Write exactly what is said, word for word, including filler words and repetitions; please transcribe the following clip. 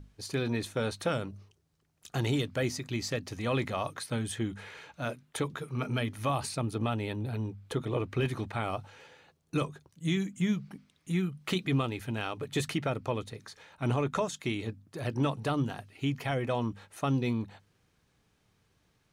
still in his first term. And he had basically said to the oligarchs, those who uh, took made vast sums of money and, and took a lot of political power, look, you you you keep your money for now, but just keep out of politics. And Chodorkowski had had not done that. He'd carried on funding